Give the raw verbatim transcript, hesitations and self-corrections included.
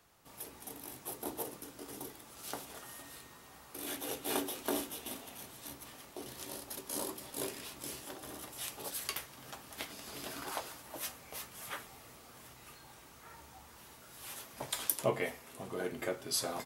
Okay, I'll go ahead and cut this out.